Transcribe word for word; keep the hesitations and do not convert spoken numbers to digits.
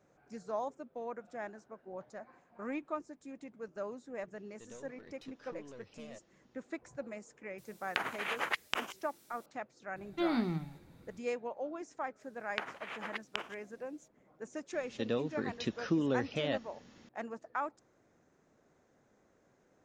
dissolve the board of Johannesburg Water, reconstitute it with those who have the necessary technical expertise to fix the mess created by the cables, and stop our taps running dry. Hmm. The D A will always fight for the rights of Johannesburg residents. The situation in Johannesburg is untenable, and without